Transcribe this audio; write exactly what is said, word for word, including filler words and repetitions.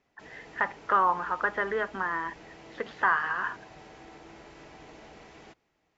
คัดกรองเขาก็จะเลือกมาศึกษา